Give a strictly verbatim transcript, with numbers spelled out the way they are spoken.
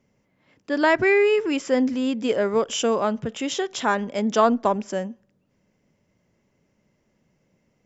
the library recently did a roadshow on Patricia Chan and John Thomson